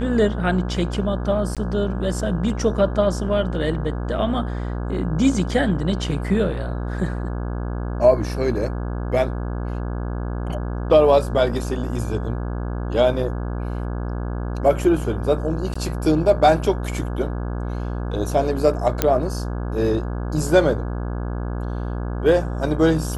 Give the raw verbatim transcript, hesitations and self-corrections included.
Olabilir, hani çekim hatasıdır vesaire, birçok hatası vardır elbette ama e, dizi kendini çekiyor ya. Abi şöyle, ben Kurtlar Vadisi belgeselini izledim. Yani bak şöyle söyleyeyim, zaten onun ilk çıktığında ben çok küçüktüm. Ee, senle biz zaten akranız. Ee, izlemedim. Ve hani böyle